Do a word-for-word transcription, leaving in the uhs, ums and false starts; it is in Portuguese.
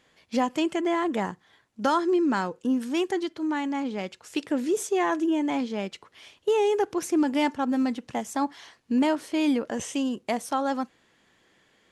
Já tem T D A H, dorme mal, inventa de tomar energético, fica viciado em energético e ainda por cima ganha problema de pressão, meu filho, assim, é só levantar